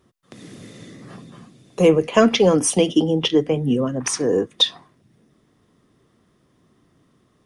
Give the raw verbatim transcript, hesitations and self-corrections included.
They were counting on sneaking into the venue unobserved.